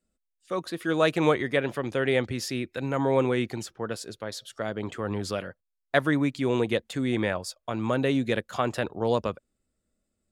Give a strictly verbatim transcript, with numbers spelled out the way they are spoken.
Folks, if you're liking what you're getting from thirty M P C, the number one way you can support us is by subscribing to our newsletter. Every week, you only get two emails. On Monday, you get a content roll-up of